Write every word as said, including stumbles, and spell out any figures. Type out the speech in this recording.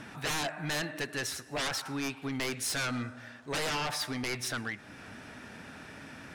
That meant that this last week we made some layoffs, we made some re-